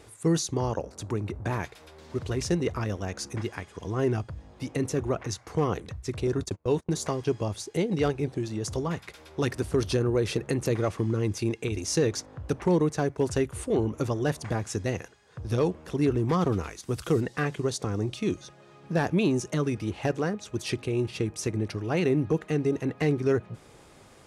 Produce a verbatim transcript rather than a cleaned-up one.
First model to bring it back, replacing the I L X in the Acura lineup, the Integra is primed to cater to both nostalgia buffs and young enthusiasts alike. Like the first generation Integra from nineteen eighty-six, the prototype will take form of a liftback sedan, though clearly modernized with current Acura styling cues. That means L E D headlamps with chicane-shaped signature lighting bookending an angular